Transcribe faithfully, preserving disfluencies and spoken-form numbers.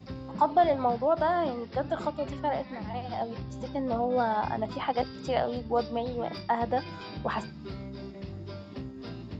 تقبل الموضوع ده. يعني بجد الخطوه دي فرقت معايا قوي، حسيت ان هو انا في حاجات كتير قوي جوه دماغي بقت اهدى، وحسيت